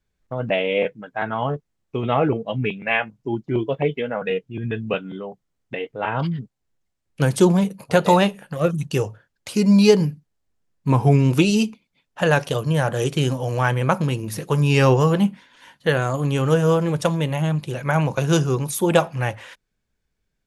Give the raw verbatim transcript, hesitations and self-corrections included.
Nó đẹp mà ta nói, tôi nói luôn ở miền Nam tôi chưa có thấy chỗ nào đẹp như Ninh Bình luôn, đẹp lắm. Nói chung ấy, theo tôi ấy, nói về kiểu thiên nhiên mà hùng vĩ hay là kiểu như nào đấy thì ở ngoài miền Bắc mình sẽ có nhiều hơn ấy. Thế là nhiều nơi hơn, nhưng mà trong miền Nam thì lại mang một cái hơi hướng sôi động này,